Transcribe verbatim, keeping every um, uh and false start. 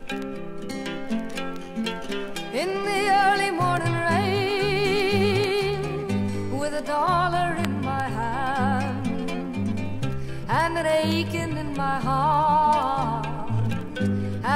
In the early morning rain, with a dollar in my hand and an aching in my heart,